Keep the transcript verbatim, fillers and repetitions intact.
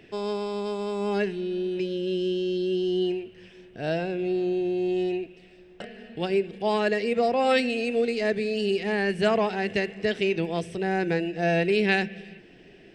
آمين. وإذ قال إبراهيم لأبيه آزر أتتخذ أصناما آلهة